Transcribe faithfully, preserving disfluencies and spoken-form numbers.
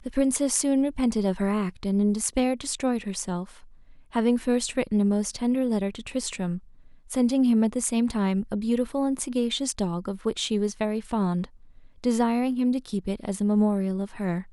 The princess soon repented of her act, and in despair destroyed herself, having first written a most tender letter to Tristram, sending him at the same time a beautiful and sagacious dog of which she was very fond, desiring him to keep it as a memorial of her.